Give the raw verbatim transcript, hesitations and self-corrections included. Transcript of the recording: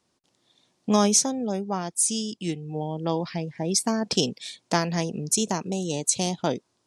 外甥女話知源禾路係喺沙田，但係唔知搭咩野車去